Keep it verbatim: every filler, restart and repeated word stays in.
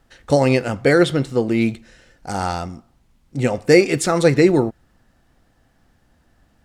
calling it an embarrassment to the league. Um, you know, they it sounds like they were